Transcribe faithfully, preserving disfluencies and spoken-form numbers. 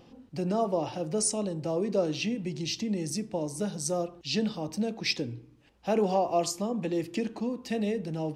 Di nava hevdeh salên dawî da jî bi giştî nêzî panzdeh hezar jin hatine kuştin. Her wiha Arslan bilêvkir ku tenê di nav